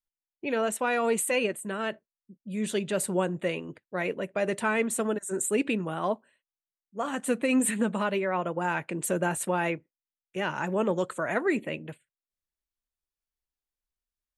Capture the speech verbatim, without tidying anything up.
You know, that's why I always say it's not usually just one thing, right? Like by the time someone isn't sleeping well, lots of things in the body are out of whack. And so that's why, yeah, I want to look for everything to